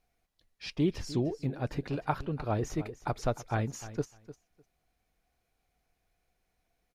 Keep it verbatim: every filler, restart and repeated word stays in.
Steht so in Artikel achtunddreißig Absatz eins des